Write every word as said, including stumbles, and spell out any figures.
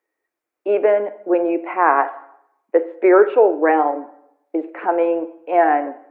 Even when you pass, the spiritual realm is coming in